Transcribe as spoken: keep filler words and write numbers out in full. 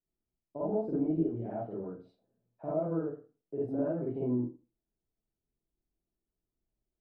almost immediately afterwards. However, this matter became